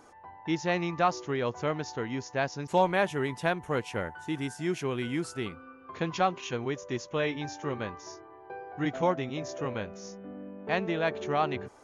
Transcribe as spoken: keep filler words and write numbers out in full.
is an industrial thermistor used as an for measuring temperature. It is usually used in conjunction with display instruments, recording instruments, and electronic